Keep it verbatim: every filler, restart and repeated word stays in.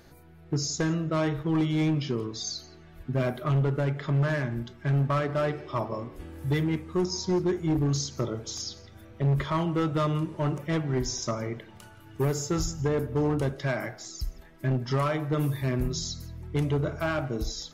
to send thy holy angels, that under thy command and by thy power they may pursue the evil spirits, encounter them on every side, resist their bold attacks, and drive them hence into the abyss